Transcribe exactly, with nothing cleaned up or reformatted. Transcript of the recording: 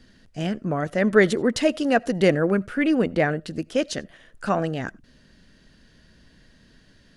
Aunt Martha and Bridget were taking up the dinner when Prudy went down into the kitchen, calling out,